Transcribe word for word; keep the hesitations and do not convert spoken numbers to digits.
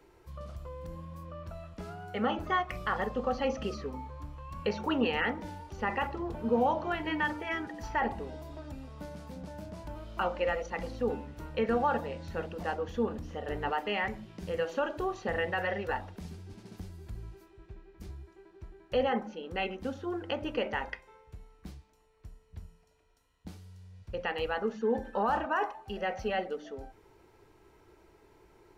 Emaitzak agertuko zaizkizu. Eskuinean, sakatu gogokoenen artean sartu. Aukera dezakezu, edo gorde sortuta duzun zerrenda batean, edo sortu zerrenda berri bat. Erantzi nahi dituzun etiketak. Eta nahi baduzu, ohar bat idatzi alduzu.